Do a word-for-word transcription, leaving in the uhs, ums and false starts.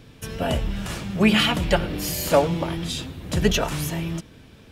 But we have done so much to the job site.